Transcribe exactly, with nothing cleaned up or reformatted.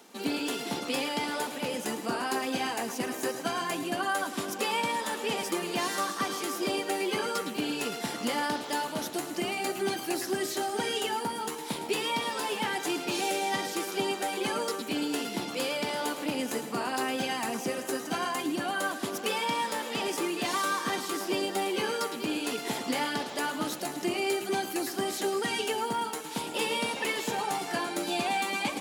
Пела, призывая сердце твое, спела песню я о счастливой любви, для того, чтоб ты вновь услышал ее. Пела я тебе о счастливой любви, пела, призывая сердце твое, спела песню я о счастливой любви, для того, чтоб ты вновь услышал ее.